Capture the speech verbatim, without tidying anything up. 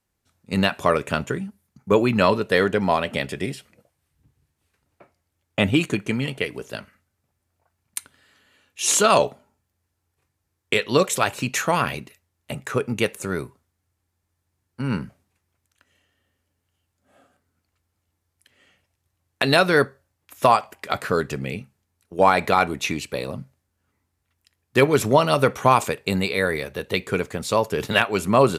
in that part of the country, but we know that they were demonic entities, and he could communicate with them. So it looks like he tried and couldn't get through. Hmm. Another thought occurred to me, why God would choose Balaam. There was one other prophet in the area that they could have consulted, and that was Moses.